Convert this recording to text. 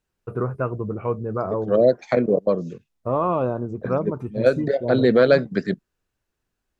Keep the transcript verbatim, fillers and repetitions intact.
فتروح تاخده بالحضن بقى و... ذكريات حلوة برضه. اه يعني ذكريات ما الذكريات دي تتنسيش يعني. خلي بالك بتبقى